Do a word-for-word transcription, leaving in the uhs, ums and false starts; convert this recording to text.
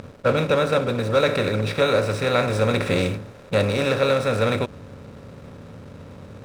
طب انت مثلا بالنسبه لك المشكله الاساسيه اللي عند الزمالك في ايه؟ يعني ايه اللي خلى مثلا الزمالك